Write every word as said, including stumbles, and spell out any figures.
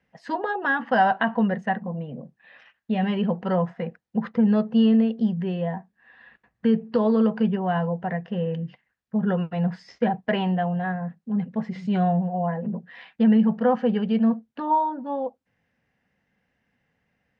Su mamá fue a a conversar conmigo, y ella me dijo: "Profe, usted no tiene idea de todo lo que yo hago para que él, por lo menos, se aprenda una una exposición o algo". Ella me dijo: "Profe, yo lleno todo"